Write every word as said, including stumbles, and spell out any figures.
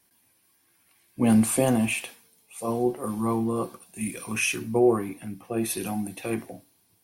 When finished, fold or roll up the oshibori and place it on the table.